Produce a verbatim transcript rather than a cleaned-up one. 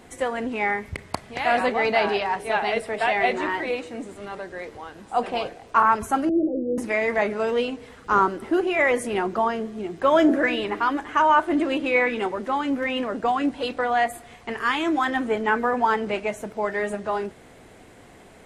Still in here. Yeah, that was a great idea, so yeah, thanks for sharing that. EduCreations is another great one. Okay, um, something that I use very regularly. Um, who here is, you know, going, you know, going green? How how often do we hear, you know, we're going green, we're going paperless, and I am one of the number one biggest supporters of going